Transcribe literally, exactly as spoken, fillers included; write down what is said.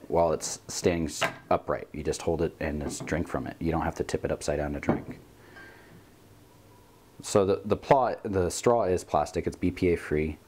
while it's staying upright. You just hold it and just drink from it. You don't have to tip it upside down to drink. So the the, pla the straw is plastic. It's B P A free.